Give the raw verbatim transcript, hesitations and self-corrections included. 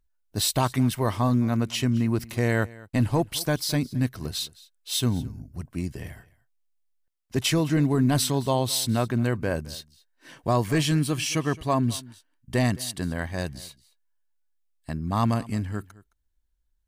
The stockings were hung on the chimney with care, in hopes that Saint Nicholas soon would be there. The children were nestled all snug in their beds, while visions of sugar plums danced in their heads. And Mama in her